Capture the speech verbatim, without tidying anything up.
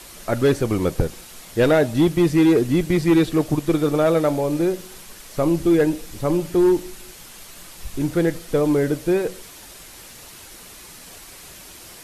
Advisable method. ஏன்னா GB சீரிய GB சீரியஸில் கொடுத்துருக்கிறதுனால நம்ம வந்து some to N some to infinite term எடுத்து